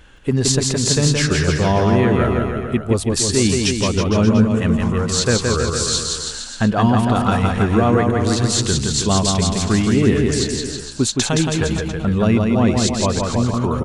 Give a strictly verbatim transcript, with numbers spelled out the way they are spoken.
In the second century of our era, it was besieged by the Roman Emperor Severus, and after a heroic resistance lasting three years, was taken and laid waste by the conqueror.